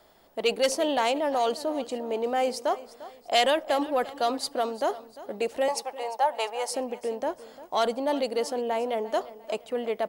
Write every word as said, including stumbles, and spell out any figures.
regression line, and also which will minimize the error term what comes from the difference between the deviation between the original regression line and the actual data